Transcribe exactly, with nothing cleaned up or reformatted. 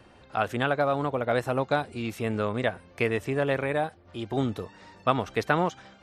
Al final acaba uno con la cabeza loca y diciendo, mira, que decida el Herrera y punto. Vamos, que estamos